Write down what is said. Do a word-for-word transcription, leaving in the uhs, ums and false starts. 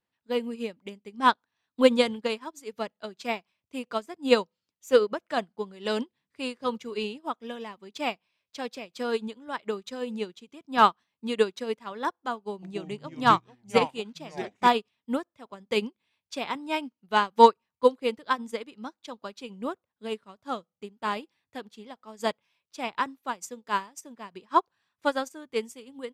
gây nguy hiểm đến tính mạng. Nguyên nhân gây hóc dị vật ở trẻ thì có rất nhiều. Sự bất cẩn của người lớn khi không chú ý hoặc lơ là với trẻ, cho trẻ chơi những loại đồ chơi nhiều chi tiết nhỏ như đồ chơi tháo lắp bao gồm nhiều đinh ốc nhỏ, dễ khiến trẻ lặn tay, nuốt theo quán tính. Trẻ ăn nhanh và vội cũng khiến thức ăn dễ bị mắc trong quá trình nuốt, gây khó thở, tím tái, thậm chí là co giật. Trẻ ăn phải xương cá, xương gà bị hóc. Phó giáo sư tiến sĩ Nguyễn